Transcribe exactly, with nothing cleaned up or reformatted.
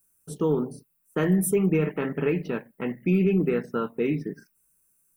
stones, sensing their temperature and feeling their surfaces.